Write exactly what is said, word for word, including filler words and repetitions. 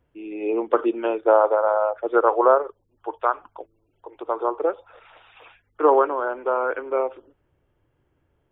i era un partit més de, de la fase regular, important, com, com tots els altres, però bueno, hem de, hem de